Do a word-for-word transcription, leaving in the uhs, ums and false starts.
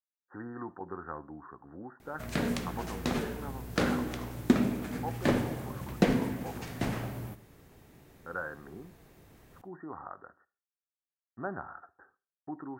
Chvíľu podržal dúšok v ústach a potom prehnalo prehodol. Opäť mu poškodilo ovoc. Rémy skúsil hádať. Menard, utrúsil